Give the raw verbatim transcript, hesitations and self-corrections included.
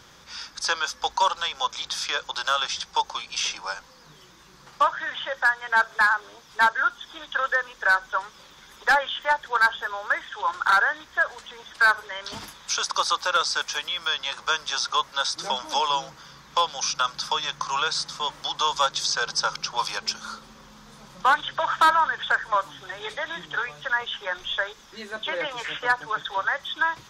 Chcemy w pokornej modlitwie odnaleźć pokój i siłę. Pochyl się, Panie, nad nami, nad ludzkim trudem i pracą. Daj światło naszym umysłom, a ręce uczyń sprawnymi. Wszystko, co teraz czynimy, niech będzie zgodne z Twą wolą. Pomóż nam Twoje królestwo budować w sercach człowieczych. Bądź pochwalony Wszechmocny, jedyny w Trójcy Najświętszej. Ciebie niech światło słoneczne